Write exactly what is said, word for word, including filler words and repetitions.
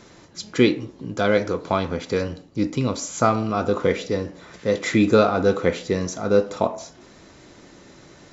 straight direct to the point question you think of some other question that trigger other questions other thoughts